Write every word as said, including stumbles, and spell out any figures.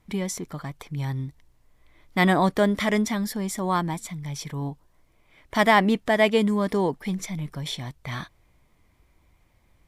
되었을 것 같으면 나는 어떤 다른 장소에서와 마찬가지로 바다 밑바닥에 누워도 괜찮을 것이었다.